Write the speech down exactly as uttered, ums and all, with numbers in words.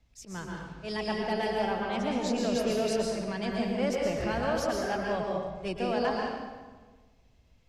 En la capital aragonesa, eso sí, los cielos permanecen despejados a lo largo de toda la